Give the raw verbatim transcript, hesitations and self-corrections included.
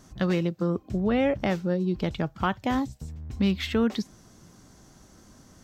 Available wherever you get your podcasts. Make sure to